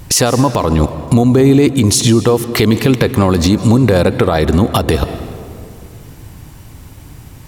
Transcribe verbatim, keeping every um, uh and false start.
ശർമ്മ പറഞ്ഞു. മുംബൈയിലെ institute of chemical technology മുൻ ഡയറക്ടറായിരുന്നു അദ്ദേഹം.